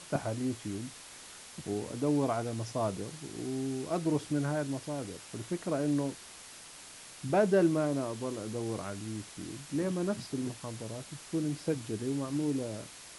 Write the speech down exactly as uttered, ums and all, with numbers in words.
أفتح اليوتيوب وأدور على مصادر وأدرس من هاي المصادر. الفكرة إنه بدل ما أنا أضل أدور على اليوتيوب، ليه ما نفس المحاضرات تكون مسجلة ومعمولة